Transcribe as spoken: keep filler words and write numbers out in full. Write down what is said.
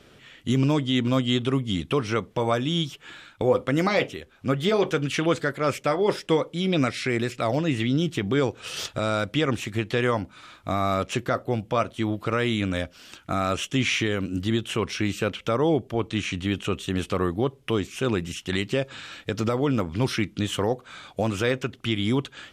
и многие-многие другие, тот же Повалий, вот, понимаете? Но дело-то началось как раз с того, что именно Шелест, а он, извините, был э, первым секретарем э, ЦК Компартии Украины э, с тысяча девятьсот шестьдесят второго по тысяча девятьсот семьдесят второй год, то есть целое десятилетие, это довольно внушительный срок, он за этот период